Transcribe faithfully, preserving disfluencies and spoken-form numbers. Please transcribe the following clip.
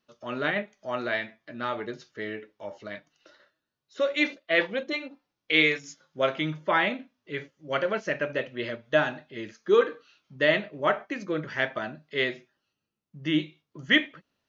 online, online, and now it is faded offline. So if everything is working fine, if whatever setup that we have done is good, then what is going to happen is the V I P